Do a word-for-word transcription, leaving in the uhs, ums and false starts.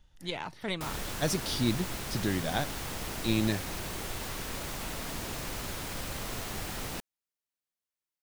Yeah, pretty much. As a kid, to do that in